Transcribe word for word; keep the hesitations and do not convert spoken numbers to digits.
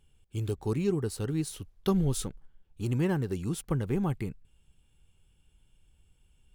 இந்த கொரியரோட சர்வீஸ் சுத்த மோசம், இனிமே நான் இத யூஸ் பண்ணவே மாட்டேன்.